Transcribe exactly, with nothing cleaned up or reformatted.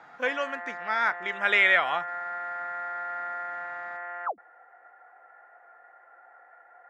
เฮ้ยโรแมนติกมากริมทะเลเลยเหรอ